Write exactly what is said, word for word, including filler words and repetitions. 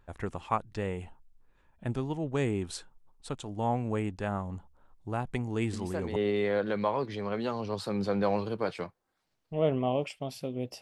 after the hot day, and the little waves, such a long way down, lapping Je dis lazily ça, along. mais euh, le Maroc, j'aimerais bien, genre ça me, ça me dérangerait pas, tu vois. Ouais, le Maroc, je pense que ça doit être